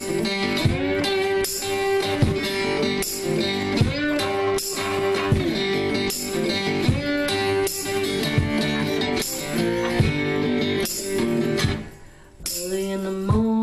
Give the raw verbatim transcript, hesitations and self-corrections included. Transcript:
Early in the morning.